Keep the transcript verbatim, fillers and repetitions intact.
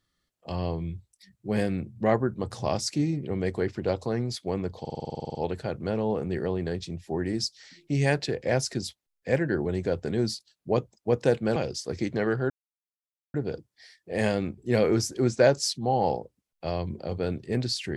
Um, when Robert McCloskey, you know, Make Way for Ducklings, won the Caldecott Medal in the early nineteen forties, he had to ask his editor when he got the news what what that medal was. Like, he'd never heard of it, and you know, it was it was that small um, of an industry.